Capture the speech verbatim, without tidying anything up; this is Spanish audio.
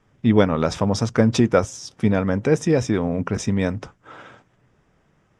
Y bueno, las famosas canchitas, finalmente sí ha sido un crecimiento.